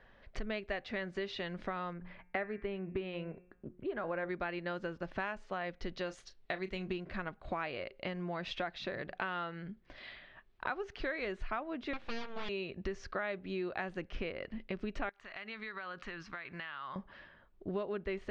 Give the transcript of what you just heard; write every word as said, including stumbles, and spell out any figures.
to make that transition from everything being, you know, what everybody knows as the fast life to just everything being kind of quiet and more structured. Um, I was curious, how would your family describe you as a kid? If we talk to any of your relatives right now, what would they say